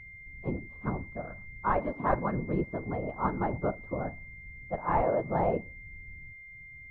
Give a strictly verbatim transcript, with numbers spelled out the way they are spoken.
encounter. I just had one recently on my book tour that I was like,